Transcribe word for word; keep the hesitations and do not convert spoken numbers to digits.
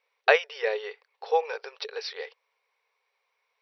ꯑꯩꯗꯤ ꯌꯥꯏꯌꯦ, ꯈꯣꯡꯅ ꯑꯗꯨꯝ ꯆꯠꯂꯁꯨ ꯌꯥꯏ꯫